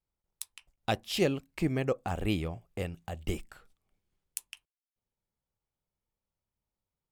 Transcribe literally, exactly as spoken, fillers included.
Achiel kimedo ariyo en adek.